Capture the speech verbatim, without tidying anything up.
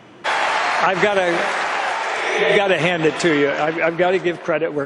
I've got to, got to hand it to you. I've, I've got to give credit where